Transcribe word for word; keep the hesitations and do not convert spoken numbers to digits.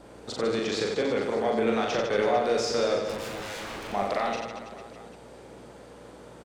unsprezece septembrie, probabil în acea perioadă să mă atrag